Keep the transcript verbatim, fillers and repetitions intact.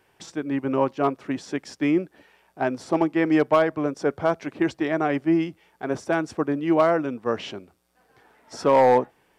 Didn't even know John three sixteen. And someone gave me a Bible and said, Patrick, here's the N I V, and it stands for the New Ireland version. So